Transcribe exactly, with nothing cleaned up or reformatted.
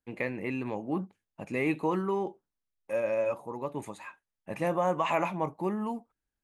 ان كان ايه اللي موجود هتلاقيه كله آه خروجات وفسحه. هتلاقي بقى البحر الاحمر كله